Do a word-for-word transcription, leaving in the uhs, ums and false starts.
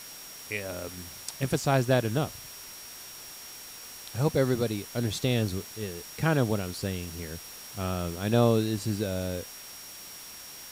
um, emphasize that enough. I hope everybody understands what, uh, kind of what I'm saying here. Um, I know this is a